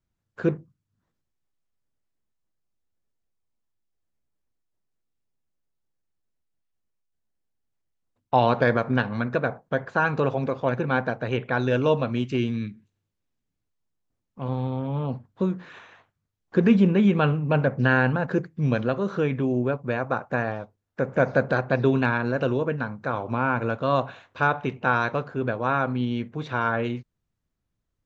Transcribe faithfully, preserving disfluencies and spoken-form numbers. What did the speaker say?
คืออ๋อแต่แบบหนังมันก็แบบไปสร้างตัวละครตัวละครขึ้นมาแต่แต่เหตุการณ์เรือล่มอ่ะมีจริงอ๋อคือคือได้ยินได้ยินมันมันแบบนานมากคือเหมือนเราก็เคยดูแวบๆอะแต่แต่แต่แต่แต่แต่ดูนานแล้วแต่รู้ว่าเป็นหนังเก่ามากแล้วก็ภาพติดตาก็คือแบบว่ามีผู้ชาย